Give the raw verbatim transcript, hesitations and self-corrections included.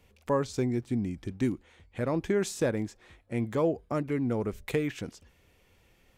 first thing that you need to do. Head on to your settings and go under notifications.